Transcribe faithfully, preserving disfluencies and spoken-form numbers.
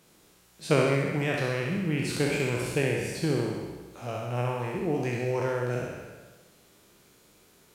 So we have to read, read Scripture with faith too, uh, not only only water that